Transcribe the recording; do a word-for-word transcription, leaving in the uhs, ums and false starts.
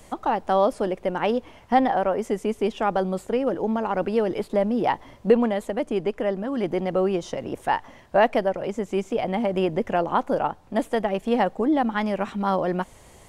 مواقع التواصل الاجتماعي هنأ الرئيس السيسي الشعب المصري والأمة العربية والإسلامية بمناسبة ذكرى المولد النبوي الشريف. وأكد الرئيس السيسي أن هذه الذكرى العطرة نستدعي فيها كل معاني الرحمة والمحبة